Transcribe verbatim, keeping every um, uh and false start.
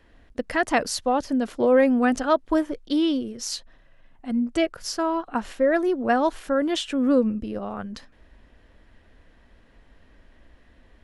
The cutout spot in the flooring went up with ease, and Dick saw a fairly well-furnished room beyond.